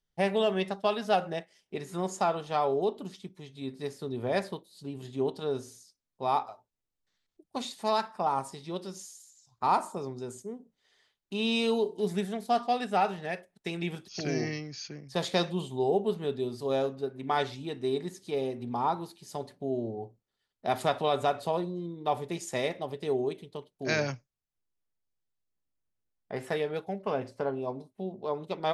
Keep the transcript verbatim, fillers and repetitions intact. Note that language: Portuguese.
regulamento atualizado, né? Eles lançaram já outros tipos de desse universo, outros livros de outras. cla- Eu gosto de falar classes, de outras raças, vamos dizer assim. E o- os livros não são atualizados, né? Tipo, tem livro tipo. Sim, sim. Você acha que é dos lobos, meu Deus? Ou é o de de magia deles, que é de magos, que são tipo. É, foi atualizado só em noventa e sete, noventa e oito, então, tipo. É, Aí isso aí é meio complexo pra mim. É a única, é a única-